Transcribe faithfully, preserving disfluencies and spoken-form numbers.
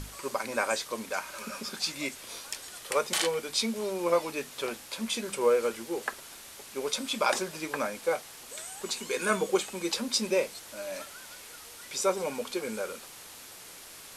앞으로 많이 나가실 겁니다. 솔직히 저 같은 경우에도 친구하고 이제 저 참치를 좋아해가지고 요거 참치 맛을 드리고 나니까 솔직히 맨날 먹고 싶은 게 참치인데 에, 비싸서 못 먹죠 맨날은.